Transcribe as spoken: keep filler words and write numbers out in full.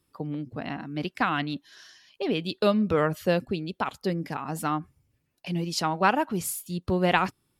comunque americani, e vedi home birth, quindi parto in casa. E noi diciamo, guarda questi poveracci